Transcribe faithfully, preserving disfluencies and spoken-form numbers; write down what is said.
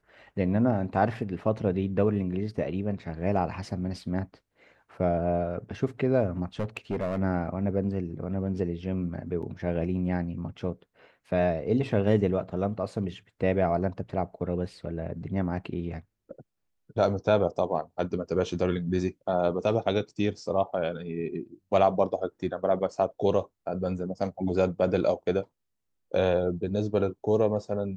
لان انا انت عارف الفتره دي الدوري الانجليزي تقريبا شغال على حسب ما انا سمعت. فبشوف كده ماتشات كتيره، وانا وانا بنزل وانا بنزل الجيم بيبقوا مشغلين يعني ماتشات. فايه اللي شغال دلوقتي؟ ولا انت اصلا مش بتتابع؟ ولا انت بتلعب كوره بس؟ ولا الدنيا معاك ايه يعني؟ لا، متابع طبعا. حد ما تابعش الدوري الانجليزي؟ أه بتابع حاجات كتير الصراحه يعني. بلعب برضه حاجات كتير. انا بلعب ساعات كوره، ساعات بنزل مثلا حجوزات بدل او كده. أه بالنسبه للكوره مثلا